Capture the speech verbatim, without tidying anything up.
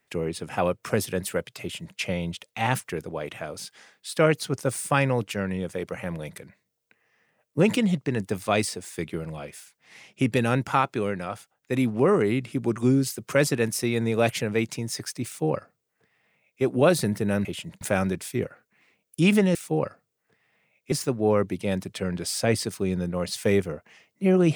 stories of how a president's reputation changed after the White House starts with the final journey of Abraham Lincoln. Lincoln had been a divisive figure in life. He'd been unpopular enough that he worried he would lose the presidency in the election of eighteen sixty-four. It wasn't an unfounded fear, even at four. As the war began to turn decisively in the North's favor, nearly